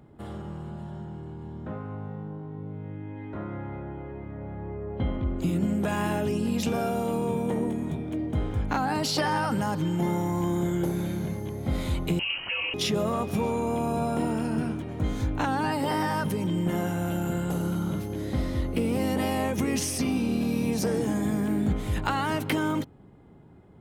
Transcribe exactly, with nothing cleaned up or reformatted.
In valleys low, I shall not mourn. In your poor, I have enough. In every season, I've come